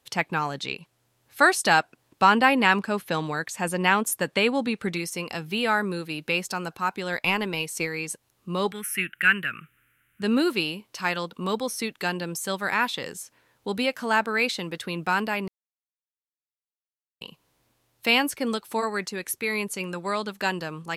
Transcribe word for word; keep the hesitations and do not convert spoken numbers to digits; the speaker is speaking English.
technology. First up, Bandai Namco Filmworks has announced that they will be producing a V R movie based on the popular anime series Mobile Suit Gundam. The movie, titled Mobile Suit Gundam Silver Ashes, will be a collaboration between Bandai Namco. Fans can look forward to experiencing the world of Gundam like